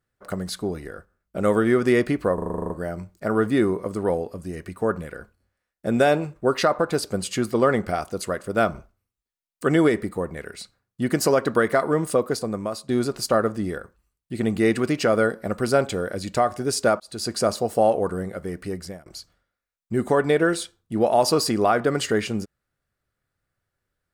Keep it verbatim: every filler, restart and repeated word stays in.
upcoming school year, an overview of the A P program, and a review of the role of the A P coordinator. And then, workshop participants choose the learning path that's right for them. For new A P coordinators, you can select a breakout room focused on the must-dos at the start of the year. You can engage with each other and a presenter as you talk through the steps to successful fall ordering of A P exams. New coordinators, you will also see live demonstrations